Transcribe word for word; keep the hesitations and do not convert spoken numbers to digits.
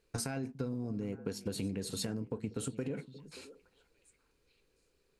más alto, donde pues los ingresos sean un poquito superior.